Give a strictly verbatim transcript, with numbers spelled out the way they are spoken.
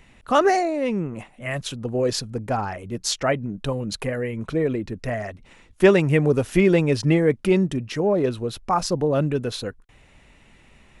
"Coming!" answered the voice of the guide, its strident tones carrying clearly to Tad, filling him with a feeling as near akin to joy as was possible under the circumstances.